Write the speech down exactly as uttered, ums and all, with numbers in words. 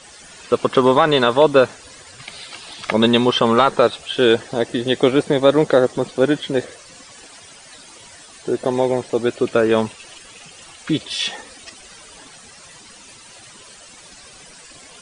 Zapotrzebowanie na wodę, one nie muszą latać przy jakichś niekorzystnych warunkach atmosferycznych, tylko mogą sobie tutaj ją pić.